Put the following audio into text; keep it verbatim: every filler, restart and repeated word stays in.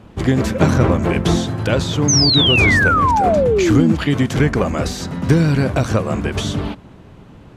გენთ ახალ ამბებს და სომ მოდებაძესთან ერთად. ჩვენ მყიდით რეკლამას და არა ახალ ამბებს.